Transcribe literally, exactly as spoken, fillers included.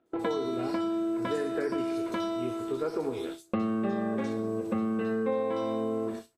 構図が全体でいくということだと思います。